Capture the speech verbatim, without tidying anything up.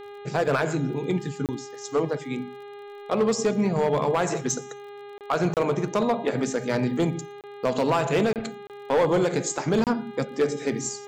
حاجه، انا عايز قيمه الفلوس سبعمية ألف جنيه. قال له بص يا ابني، هو هو عايز يحبسك، عايز انت لما تيجي تطلق يحبسك، يعني البنت لو طلعت عينك هو بيقول لك يا تستحملها يا تتحبس.